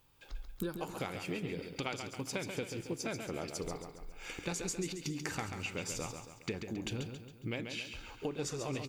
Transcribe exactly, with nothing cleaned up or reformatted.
Ja. Auch gar nicht wenige. dreißig Prozent, vierzig Prozent vielleicht sogar. Das ist nicht die Krankenschwester, der gute Mensch. Und es ist auch nicht